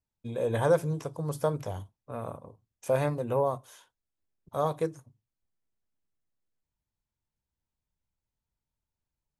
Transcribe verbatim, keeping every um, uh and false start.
ال- الهدف ان انت تكون مستمتع، آه فاهم اللي هو. اه كده.